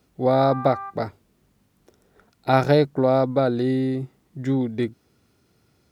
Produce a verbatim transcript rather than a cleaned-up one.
wabakpa, ahek lua bali judik.